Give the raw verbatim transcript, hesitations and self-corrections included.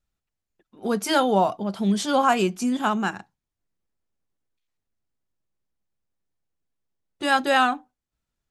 我记得我我同事的话也经常买。对啊，对啊。